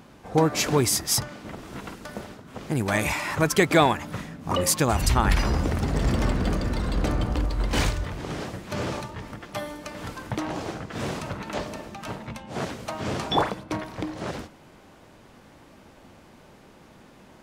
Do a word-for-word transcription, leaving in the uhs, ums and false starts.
Poor choices. Anyway, let's get going, while we still have time.